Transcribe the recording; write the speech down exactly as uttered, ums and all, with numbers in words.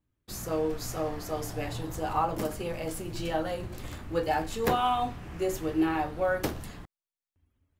So, so, so special to all of us here at C G L A. Without you all, this would not work.